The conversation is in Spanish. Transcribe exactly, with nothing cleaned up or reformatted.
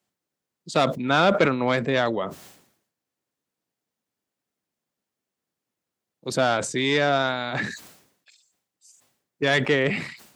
O sea, nada, pero no es de agua. O sea, sí, ah, ya que